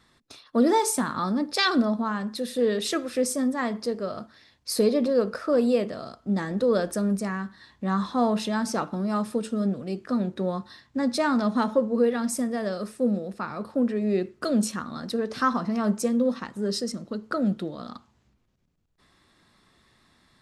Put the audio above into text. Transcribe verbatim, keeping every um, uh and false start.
我就在想，那这样的话，就是是不是现在这个随着这个课业的难度的增加，然后实际上小朋友要付出的努力更多，那这样的话会不会让现在的父母反而控制欲更强了？就是他好像要监督孩子的事情会更多了。